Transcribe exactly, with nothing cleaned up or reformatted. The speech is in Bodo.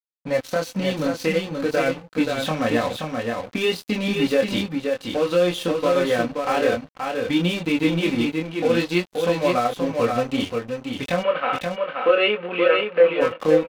नेक्सासनि मोनसे गोदान बिजिरसंनायाव पिएइचडीनि बिजाथि अजय सुब्बारयान आरो बिनि दैदेनगिरि अरिजित समला बुंफोरदों दि बिथांमोनहा बोरै बुलियान फ्रेमवर्कखौ